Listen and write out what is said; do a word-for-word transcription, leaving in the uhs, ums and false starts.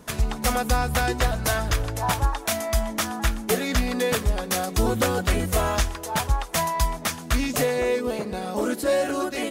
kama sasa jana iribine nyana gudo diva D J wena urteru